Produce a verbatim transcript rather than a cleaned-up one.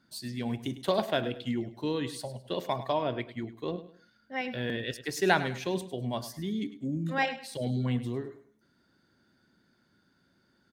Ils ont été tough avec Yoka, ils sont tough encore avec Yoka. Ouais. Euh, est-ce que c'est la même chose pour Moxley ou ouais. ils sont moins durs?